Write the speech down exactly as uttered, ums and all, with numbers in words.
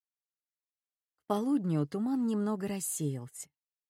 К полудню туман немного рассеялся.